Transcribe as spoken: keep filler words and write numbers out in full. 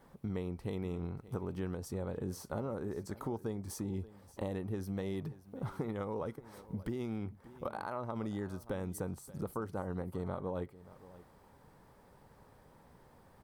maintaining the legitimacy of it is, I don't know, it's a cool thing to see, and it has made, you know, like being, I don't know how many years it's been since the first Iron Man came out, but like